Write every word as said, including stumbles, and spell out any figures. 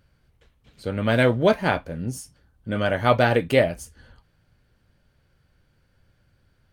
So no matter what happens, no matter how bad it gets,